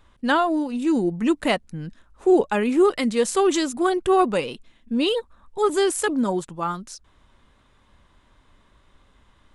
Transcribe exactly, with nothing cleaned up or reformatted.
Now you, Blue Captain, who are you and your soldiers going to obey? Me or the sub-nosed ones?